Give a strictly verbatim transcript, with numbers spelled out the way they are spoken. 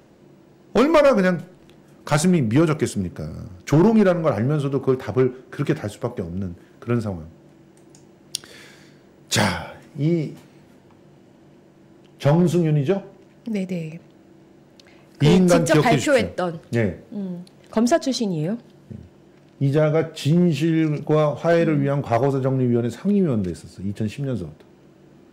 얼마나 그냥 가슴이 미어졌겠습니까? 조롱이라는 걸 알면서도 그걸 답을 그렇게 달 수밖에 없는 그런 상황. 자, 이 정승윤이죠? 네네. 그 이 인간 직접 발표했던 네. 음, 검사 출신이에요. 이자가 진실과 화해를 위한 과거사 정리위원회 상임위원도 했었어. 이천십 년서부터.